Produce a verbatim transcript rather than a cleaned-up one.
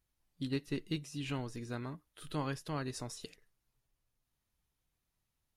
Il était exigeant aux examens tout en restant à l'essentiel.